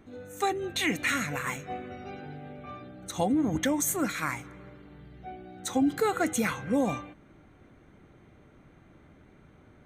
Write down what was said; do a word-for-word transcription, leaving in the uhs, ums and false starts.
纷至沓来，从五洲四海，从各个角落。